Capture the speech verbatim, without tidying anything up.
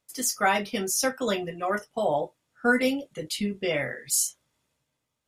described him circling the North Pole, herding the two bears.